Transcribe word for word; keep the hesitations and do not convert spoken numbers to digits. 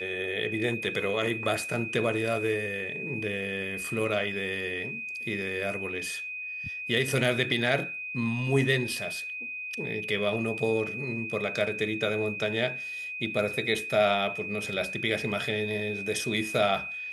eh, evidente, pero hay bastante variedad de, de flora y de, y de árboles. Y hay zonas de pinar muy densas, eh, que va uno por, por la carreterita de montaña y parece que está, pues no sé, las típicas imágenes de Suiza